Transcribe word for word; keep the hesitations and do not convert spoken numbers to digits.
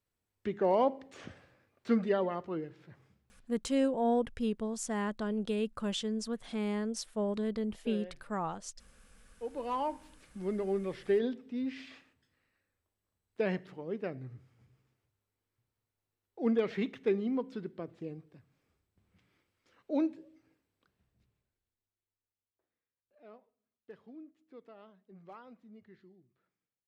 begabt zum Dialog abrufen. The two old people sat on gay cushions with hands folded and feet crossed. Der Oberarzt, der er unterstellt ist, der hat Freude an ihm. Und er schickt ihn immer zu den Patienten. Und er bekommt durch da einen wahnsinnigen Schub.